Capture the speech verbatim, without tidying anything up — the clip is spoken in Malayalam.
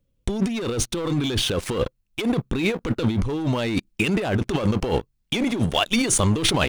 പുതിയ റെസ്റ്റോറന്റിലെ ഷെഫ് എന്റെ പ്രിയപ്പെട്ട വിഭവവുമായി എന്റെ അടുത്ത് വന്നപ്പോ എനിക്ക് വലിയ സന്തോഷമായി.